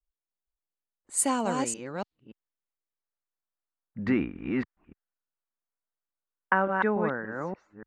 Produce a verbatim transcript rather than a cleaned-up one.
Salary. D. Outdoors.